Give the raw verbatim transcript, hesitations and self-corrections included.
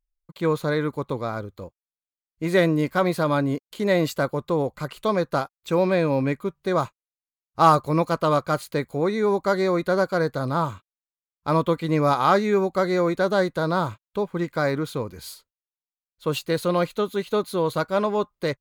起用されることがあると、以前に神様に記念したことを書き留めた帳面をめくっては、ああ、この方はかつてこういうおかげをいただかれたな、あの時にはああいうおかげをいただいたな、と振り返るそうです。そしてその一つ一つを遡って